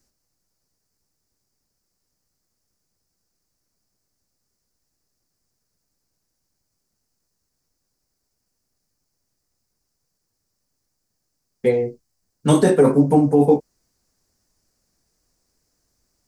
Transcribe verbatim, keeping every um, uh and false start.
Eh, ¿No te preocupa un poco